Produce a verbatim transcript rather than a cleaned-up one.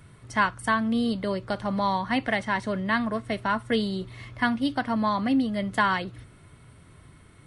ฉากสร้างหนี้โดยกทม.ให้ประชาชนนั่งรถไฟฟ้าฟรีทั้งที่กทม.ไม่มีเงินจ่าย